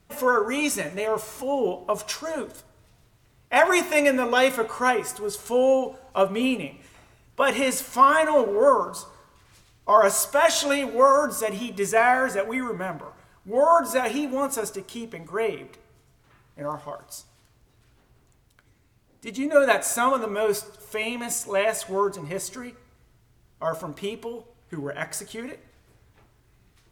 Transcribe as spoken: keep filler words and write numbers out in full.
for a reason. They are full of truth. Everything in the life of Christ was full of meaning. But his final words are especially words that he desires that we remember. Words that he wants us to keep engraved in our hearts. Did you know that some of the most famous last words in history are from people who were executed?